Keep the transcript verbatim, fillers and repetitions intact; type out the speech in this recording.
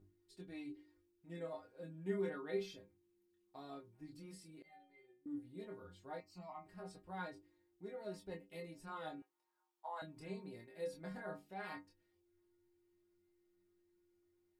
to be, you know, a new iteration of the D C animated movie universe, right? So I'm kind of surprised we don't really spend any time on Damian. As a matter of fact,